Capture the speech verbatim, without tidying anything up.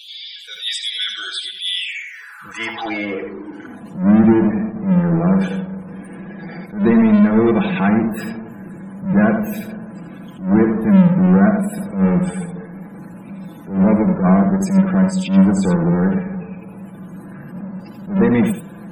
that these new members would be deeply rooted in your love. That they may know the height, depth, width, and breadth of the love of God that's in Christ Jesus our Lord. That they may